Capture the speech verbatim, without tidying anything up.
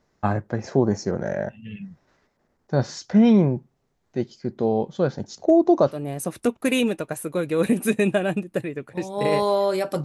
あ、やっぱりそうですよね。うん。ただ、スペインって聞くと、そうですね、気候とか、あとね、ソフトクリームとかすごい行列で並んでたりとかして、おー、やっぱ